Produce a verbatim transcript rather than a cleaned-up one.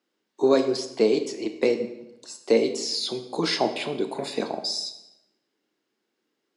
Ohio State et Penn State sont co-champions de conférence.